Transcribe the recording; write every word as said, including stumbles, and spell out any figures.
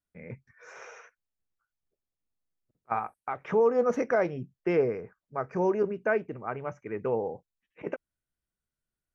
ね。あ、あ、恐竜の世界に行って、まあ、恐竜見たいっていうのもありますけれど、下手